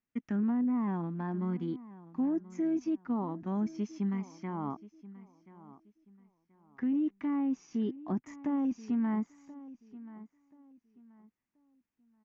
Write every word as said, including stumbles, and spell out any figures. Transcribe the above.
とマナーを守り、交通事故を防止しましょう。繰り返しお伝えします。